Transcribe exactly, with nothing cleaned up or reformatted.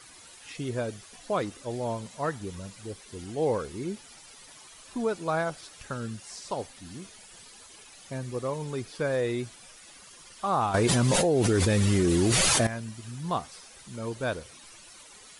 She had quite a long argument with the Lory, who at last turned sulky and would only say, "I am older than you and must know better."